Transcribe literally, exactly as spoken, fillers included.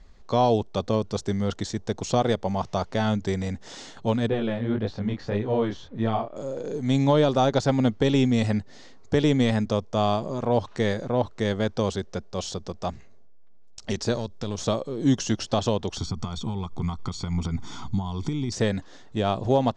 kautta. Toivottavasti myöskin sitten, kun sarja pamahtaa käyntiin, niin on edelleen yhdessä, miksei ois. Ja äh, Mingojalta aika semmoinen pelimiehen, pelimiehen tota, rohkea, rohkea veto sitten tuossa tota, itse ottelussa yksi yksi tasoituksessa taisi olla, kun nakkas semmoisen maltillisen ja huomattavasti